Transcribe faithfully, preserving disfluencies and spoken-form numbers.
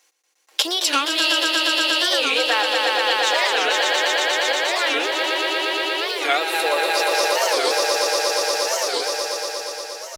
Can you tell me about that?